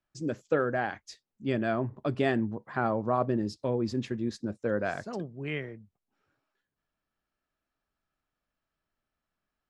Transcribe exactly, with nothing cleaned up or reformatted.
in the third act, you know, again, how Robin is always introduced in the third act. So weird.